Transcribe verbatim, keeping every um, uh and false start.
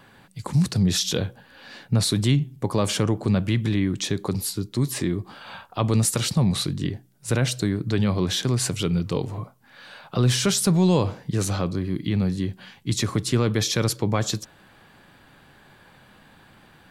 І кому там іще? На суді, поклавши руку на Біблію чи Конституцію, або на страшному суді. Зрештою, до нього лишилося вже недовго. Але що ж це було, я згадую іноді, і чи хотіла б я ще раз побачити?